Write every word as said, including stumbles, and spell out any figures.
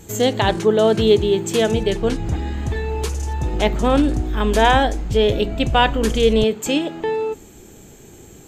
সে কাঠগুলোও দিয়ে দিয়েছি আমি। দেখুন এখন আমরা যে একটি পাট উল্টিয়ে নিয়েছি,